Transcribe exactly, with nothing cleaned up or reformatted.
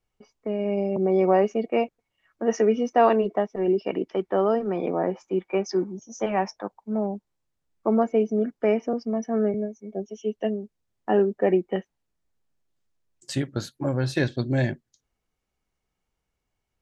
este, me llegó a decir que, o sea, su bici está bonita, se ve ligerita y todo, y me llegó a decir que su bici se gastó como, como seis mil pesos más o menos, entonces sí están algo caritas. Sí, pues a ver si después me,